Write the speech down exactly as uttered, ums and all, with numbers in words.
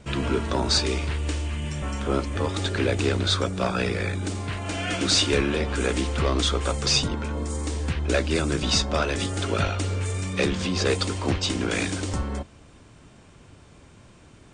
Double pensée. Peu importe que la guerre ne soit pas réelle, ou si elle l'est, que la victoire ne soit pas possible. La guerre ne vise pas la victoire, elle vise à être continuelle.